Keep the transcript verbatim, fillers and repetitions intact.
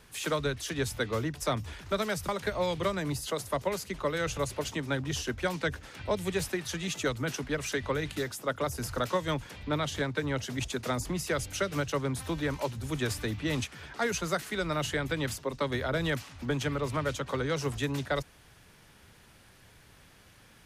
w środę trzydziestego lipca. Natomiast walkę o obronę Mistrzostwa Polski Kolejorz rozpocznie w najbliższy piątek o dwudziestej trzydzieści od meczu pierwszej kolejki Ekstraklasy z Krakowią. Na naszej antenie oczywiście transmisja z przedmeczowym studiem od dwudziestej pięć. A już za chwilę na naszej antenie w Sportowej Arenie będziemy rozmawiać o Kolejorzu w dziennikarstwie.